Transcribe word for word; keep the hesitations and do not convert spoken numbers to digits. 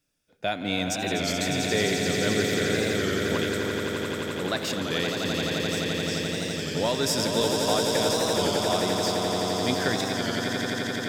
That means it is Tuesday, November third, twenty twenty, Election Day. While this is a global podcast with a global audience, we encourage you to